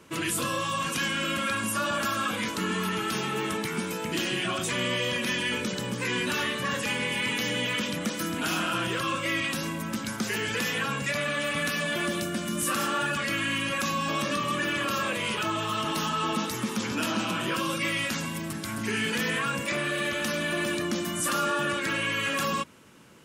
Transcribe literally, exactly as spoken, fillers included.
우리 소중한 사랑의 꿈 이뤄지는 그날까지 나 여기 그대 함께 사랑으로 노래하리라. 나 여기 그대 함께